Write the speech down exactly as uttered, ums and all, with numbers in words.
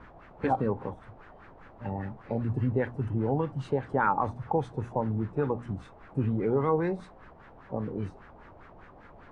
personeelkosten. Uh, en de driehonderddertig driehonderd die zegt, ja, als de kosten van utilities drie euro is, dan is